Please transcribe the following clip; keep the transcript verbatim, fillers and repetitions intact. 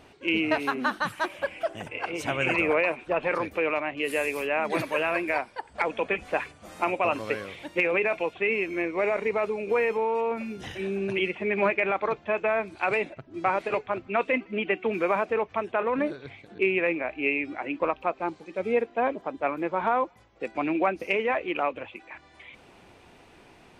Y, y, y digo, ya, ya se rompió sí. la magia, ya digo, ya, bueno, pues ya venga, autopista, vamos para adelante. Digo, mira, pues sí, me duele arriba de un huevo, y dice mi mujer que es la próstata, a ver, bájate los pantalones, no te, ni te tumbe, bájate los pantalones, y venga, y ahí con las patas un poquito abiertas, los pantalones bajados, te pone un guante ella y la otra chica.